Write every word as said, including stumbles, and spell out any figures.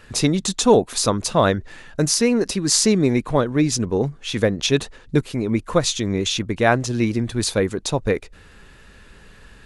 Continued to talk for some time, and seeing that he was seemingly quite reasonable, she ventured, looking at me questioningly as she began to lead him to his favourite topic.